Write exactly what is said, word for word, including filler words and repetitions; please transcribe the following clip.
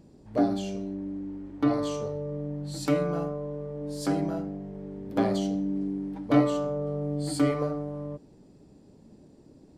baixo, baixo, cima, cima, baixo, baixo, cima.